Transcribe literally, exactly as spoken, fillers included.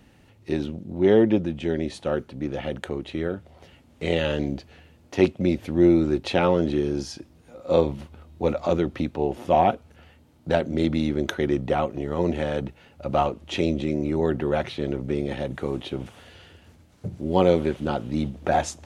is where did the journey start to be the head coach here? And take me through the challenges of what other people thought that maybe even created doubt in your own head about changing your direction of being a head coach of one of, if not the best